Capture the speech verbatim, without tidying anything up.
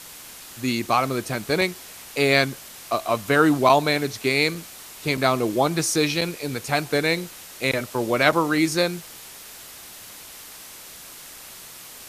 the bottom of the tenth inning, and a, a very well-managed game came down to one decision in the tenth inning, and for whatever reason,